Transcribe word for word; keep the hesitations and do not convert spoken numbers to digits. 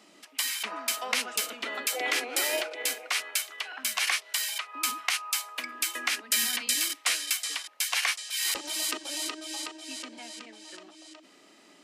You can have him.